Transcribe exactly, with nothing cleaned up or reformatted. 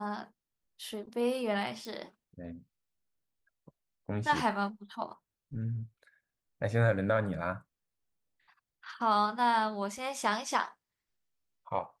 啊，水杯原来是，对，恭喜。那还蛮不错。嗯，那现在轮到你啦。好，那我先想一想。好。